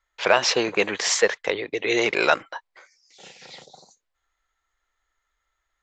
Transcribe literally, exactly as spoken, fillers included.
Francia, yo quiero ir cerca, yo quiero ir a Irlanda.